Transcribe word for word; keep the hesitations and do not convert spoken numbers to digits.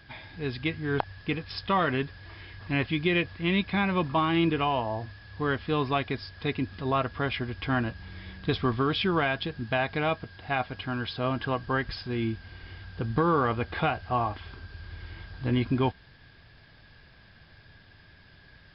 is get your get it started, and if you get it any kind of a bind at all where it feels like it's taking a lot of pressure to turn it, just reverse your ratchet and back it up a half a turn or so until it breaks the the burr of the cut off. Then you can go